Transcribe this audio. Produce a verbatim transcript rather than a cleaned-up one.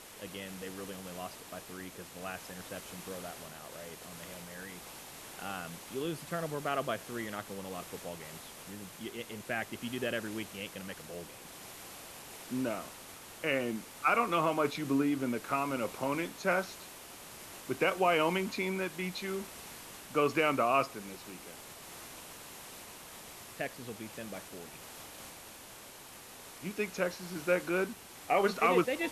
again, they really only lost it by three because the last interception, throw that one out, right, on the Hail Mary. Um, you lose the turnover battle by three, you're not going to win a lot of football games. You, in fact, if you do that every week, you ain't going to make a bowl game. No. And I don't know how much you believe in the common opponent test, but that Wyoming team that beat you goes down to Austin this weekend. Texas will beat them by forty. You think Texas is that good? I was. They, I was. They just